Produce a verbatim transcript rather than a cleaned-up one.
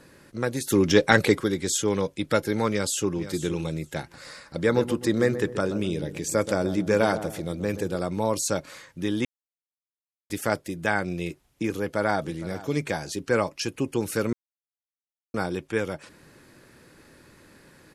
ma distrugge anche quelli che sono i patrimoni assoluti dell'umanità. Abbiamo tutti in mente Palmira, che è stata liberata finalmente dalla morsa degli fatti danni irreparabili in alcuni casi, però c'è tutto un fermento per